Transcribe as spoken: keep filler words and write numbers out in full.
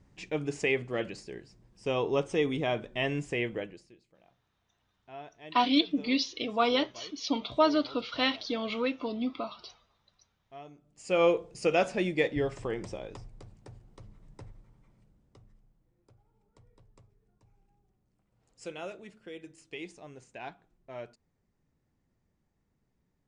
of the saved registers. So let's say we have n saved registers for now. Uh, and Harry, Gus et Wyatt sont trois autres frères qui ont joué pour Newport. Um, so, so that's how you get your frame size. So now that we've created space on the stack, uh,